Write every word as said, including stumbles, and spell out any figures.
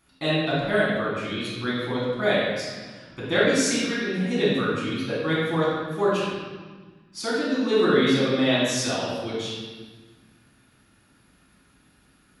And apparent virtues bring forth praise, but there be secret and hidden virtues that bring forth fortune. Certain deliveries of a man's self, which